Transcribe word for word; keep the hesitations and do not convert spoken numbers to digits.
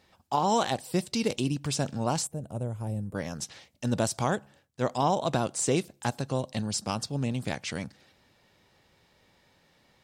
All at fifty to eighty percent less than other high-end brands. And the best part? They're all about safe, ethical, and responsible manufacturing.